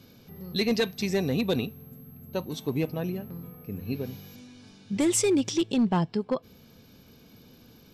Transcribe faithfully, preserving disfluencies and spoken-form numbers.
लेकिन जब चीजें नहीं बनी तब उसको भी अपना लिया कि नहीं बनी। दिल से निकली इन बातों को